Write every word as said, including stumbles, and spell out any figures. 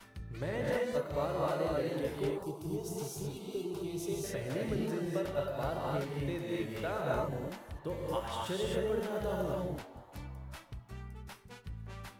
मैं जब अखबार वाले लड़के को इतनी सही तरीके से पहली मंजिल पर अखबार फेंकते देखता हूँ तो आश्चर्य में पड़ जाता हूँ।